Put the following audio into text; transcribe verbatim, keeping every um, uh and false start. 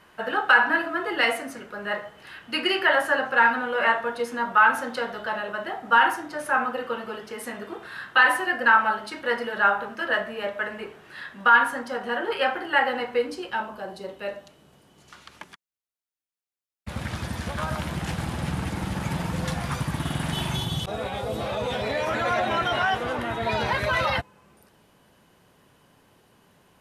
అందులో పద్నాలుగు మంది లైసెన్సులు పొందారు. డిగ్రీ కళాశాల ప్రాంగణంలో ఏర్పాటు చేసిన బాణసంచా దుకాణాల వద్ద బాణసంచా సామగ్రి కొనుగోలు చేసేందుకు పరిసర గ్రామాల నుంచి ప్రజలు రావడంతో రద్దీ ఏర్పడింది. బాణసంచా ధరలు ఎప్పటిలాగానే పెంచి అమ్మకాలు జరిపారు.